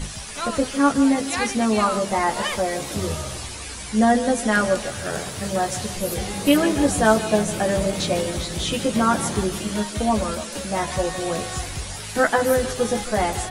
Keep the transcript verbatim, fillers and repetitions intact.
But the countenance was no longer that of Clara Fielding. None must now look at her, unless to pity. Feeling herself thus utterly changed, she could not speak in her former natural voice. Her utterance was oppressed